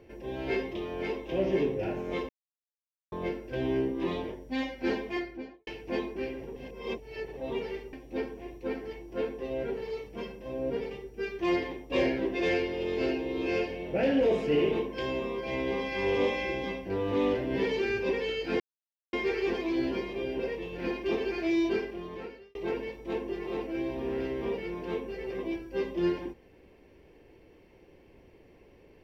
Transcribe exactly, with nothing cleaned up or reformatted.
Changez de place. Balle lancée.